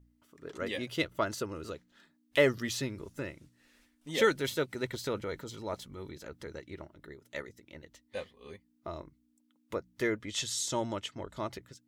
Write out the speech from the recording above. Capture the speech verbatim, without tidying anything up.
of it, right? Yeah. You can't find someone who's like every single thing. Yeah. Sure, they're still they can still enjoy it because there's lots of movies out there that you don't agree with everything in it. Absolutely. Um, but there would be just so much more content because